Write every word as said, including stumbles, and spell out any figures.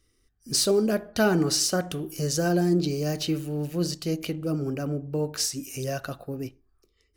Nsonda ttaano ssatu eza langi eya kivuuvu ziteekeddwa munda mu bookisi eya kakobe.